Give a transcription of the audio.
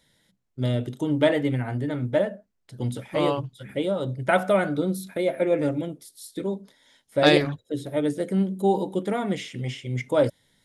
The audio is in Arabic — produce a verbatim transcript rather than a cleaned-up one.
ما بتكون بلدي من عندنا من بلد، تكون صحيه، دهون اه. صحيه. انت عارف طبعا الدهون الصحيه حلوه لهرمون التستوستيرون، فهي ايوه. في الصحيه، بس لكن كو- كترها مش مش مش كويس.